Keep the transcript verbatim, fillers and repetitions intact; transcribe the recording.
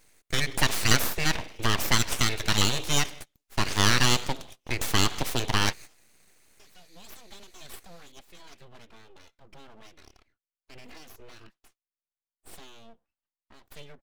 Günther Fastner war selbstständiger Landwirt, verheiratet und Vater von drei. So, uh, for you